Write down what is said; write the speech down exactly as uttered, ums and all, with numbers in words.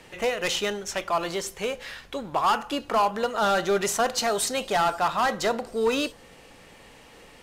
थे, Russian psychologist थे। तो बाद की प्रॉब्लम जो रिसर्च है उसने क्या कहा, जब कोई